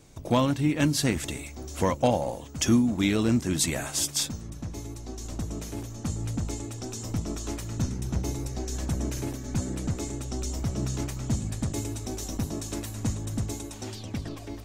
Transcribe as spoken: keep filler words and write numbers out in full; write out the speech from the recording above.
Quality and safety for all two-wheel enthusiasts.